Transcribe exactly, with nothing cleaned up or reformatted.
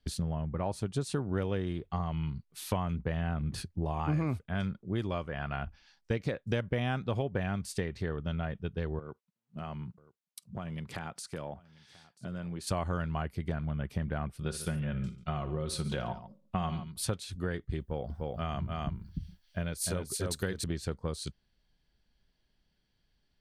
alone, but also just a really um fun band live. Mm-hmm. And we love Anna. They their band, the whole band stayed here the night that they were um playing in Catskill, and then we saw her and Mike again when they came down for this thing in uh Rosendale. Um such great people. Um um and it's so and it's, so it's great to be so close to